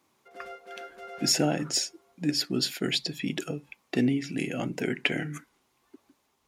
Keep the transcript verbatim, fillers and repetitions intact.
Besides, this was first defeat of Denizli on third term.